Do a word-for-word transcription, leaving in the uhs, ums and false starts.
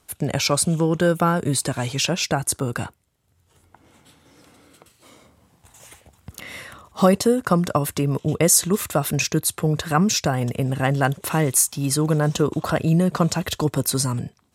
erschossen wurde, war österreichischer Staatsbürger. Heute kommt auf dem U S-Luftwaffenstützpunkt Ramstein in Rheinland-Pfalz die sogenannte Ukraine-Kontaktgruppe zusammen.